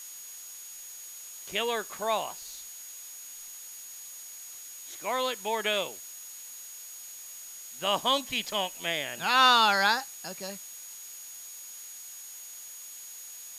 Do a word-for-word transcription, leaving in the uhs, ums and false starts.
Killer Cross, Scarlet Bordeaux, the Honky Tonk Man. All right, okay.